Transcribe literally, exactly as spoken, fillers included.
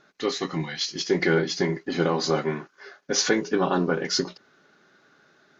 Du hast vollkommen recht. Ich denke, ich denke, ich würde auch sagen, es fängt immer an bei der Exekution.